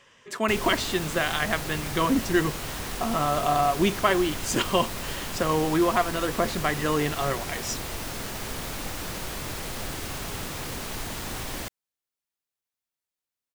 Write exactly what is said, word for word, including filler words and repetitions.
twenty questions that I have been going through uh, uh, week by week. So, so we will have another question by Jillian otherwise.